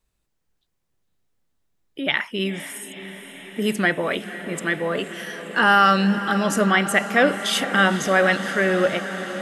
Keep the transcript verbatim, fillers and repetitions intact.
Yeah, he's he's my boy. He's my boy. Um, I'm also a mindset coach. Um, so I went through